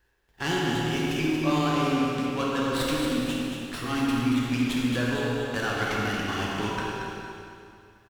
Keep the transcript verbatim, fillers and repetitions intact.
And if you are a what-level student trying to reach B two level, then I recommend my book.